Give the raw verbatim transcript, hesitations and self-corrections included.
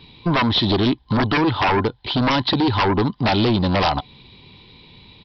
വംശജരിൽ Mudhol hound, Himachali ഹൌഡും നല്ല ഇനങ്ങളാണ്.